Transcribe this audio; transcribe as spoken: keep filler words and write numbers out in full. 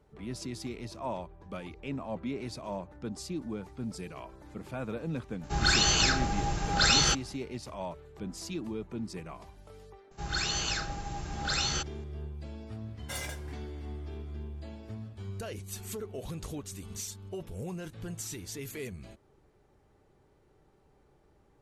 B C C S A by n a b s a punt co punt z a. Vir verdere inligting, besoek w w w punt b c c s a punt co punt z a. Tyd vir oggendgodsdiens op honderd punt ses F M.